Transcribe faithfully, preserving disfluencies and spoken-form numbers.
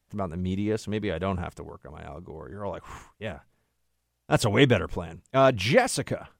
about the media, so maybe I don't have to work on my Al Gore. You're all like, yeah, that's a way better plan. Uh, Jessica